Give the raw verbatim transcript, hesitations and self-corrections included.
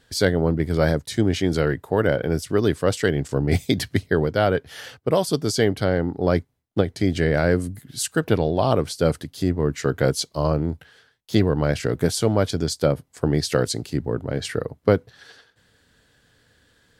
Second one, because I have two machines I record at, and it's really frustrating for me to be here without it. But also at the same time, like like T J, I've scripted a lot of stuff to keyboard shortcuts on Keyboard Maestro, because so much of this stuff for me starts in Keyboard Maestro. But